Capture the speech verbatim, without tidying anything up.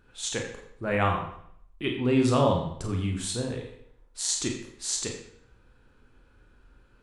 stick, lay on. It lays on till you say, stick, stick.